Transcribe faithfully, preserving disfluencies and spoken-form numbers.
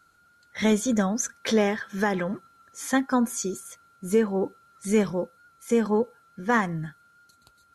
Résidence Claire Vallon, cinquante-six, zéro zéro zéro Vannes